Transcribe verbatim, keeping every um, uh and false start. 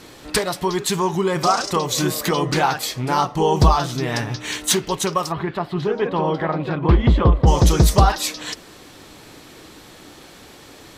Teraz powiedz, czy w ogóle warto wszystko brać na poważnie? Czy potrzeba trochę czasu, żeby to ogarnąć albo iść odpocząć, spać?